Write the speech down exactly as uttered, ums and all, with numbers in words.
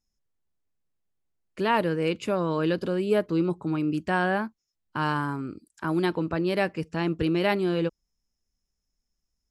Claro, de hecho, el otro día tuvimos como invitada a, a una compañera que está en primer año de